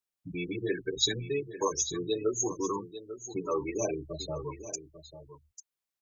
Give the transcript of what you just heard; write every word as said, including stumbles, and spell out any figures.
Vivir el presente construyendo el futuro sin olvidar el pasado.